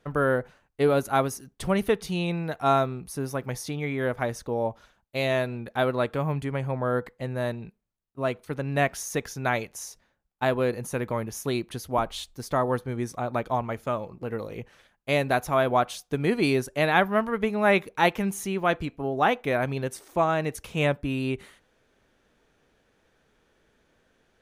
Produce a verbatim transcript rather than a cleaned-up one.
remember it was I was twenty fifteen, um, so it was like my senior year of high school, and I would like go home, do my homework, and then like for the next six nights, I would, instead of going to sleep, just watch the Star Wars movies like on my phone, literally. And that's how I watched the movies. And I remember being like, I can see why people like it. I mean, it's fun, it's campy.